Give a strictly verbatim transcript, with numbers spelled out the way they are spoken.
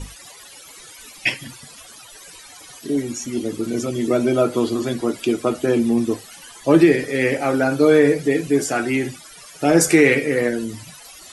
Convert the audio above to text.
Uy, sí, los lunes son igual de latosos en cualquier parte del mundo. Oye, eh, hablando de, de- de salir, sabes que eh,